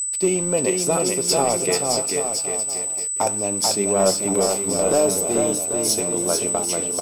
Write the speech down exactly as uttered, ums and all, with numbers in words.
fifteen minutes, that's the target, and then see where I can go from there. There's the single pleasure battery.